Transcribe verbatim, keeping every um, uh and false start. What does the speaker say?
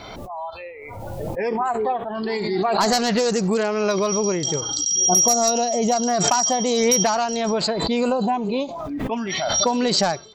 আচ্ছা আপনি একটু ঘুরে আমরা গল্প করি তো কথা হলো এই যে আপনার পাঁচটি ধারা নিয়ে বসে কি গুলো দাম কি কমলি শাক কমলি শাক